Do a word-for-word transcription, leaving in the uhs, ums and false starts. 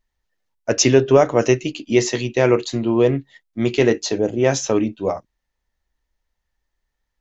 Atxilotuak batetik ihes egitea lortzen duen Mikel Etxeberria zauritua.